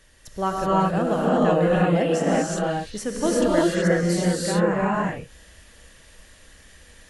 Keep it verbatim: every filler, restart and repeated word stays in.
Block of a fellow, though it likes that, is supposed to represent Sir Guy.